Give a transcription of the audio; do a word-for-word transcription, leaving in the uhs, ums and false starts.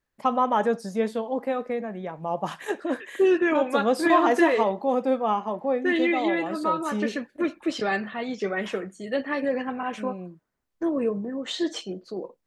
他妈妈就直接说 OK OK 那你养猫吧。对对对，我怎么说还是好过，对吧？好过一天到晚玩手机。对，因为他妈妈就是不不喜欢他一直玩手机，但他就跟他妈说、嗯、那我有没有事情做？